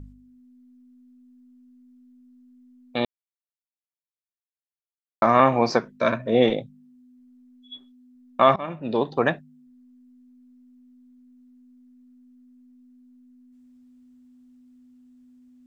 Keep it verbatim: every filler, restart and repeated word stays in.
हाँ, हो सकता है। हाँ हाँ, दो थोड़े।